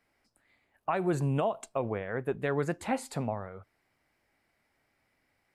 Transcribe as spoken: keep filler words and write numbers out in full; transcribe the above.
I was not aware that there was a test tomorrow.